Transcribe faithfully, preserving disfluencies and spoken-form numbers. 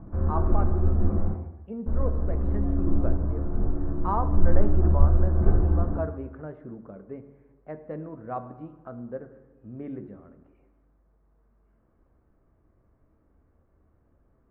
Apache इंट्रोस्पैक्शन शुरू कर दे अपनी। आप लड़े गिरबान में सिर नीवा कर वेखना शुरू कर दे, ए तैनू रब जी अंदर मिल जाणगे।